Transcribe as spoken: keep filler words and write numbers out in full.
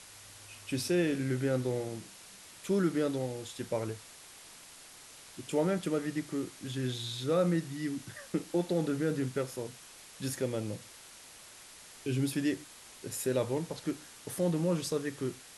Tu sais, le bien dont, tout le bien dont je t'ai parlé. Toi-même, tu m'avais dit que j'ai jamais dit autant de bien d'une personne jusqu'à maintenant. Et je me suis dit, c'est la bonne parce que au fond de moi, je savais que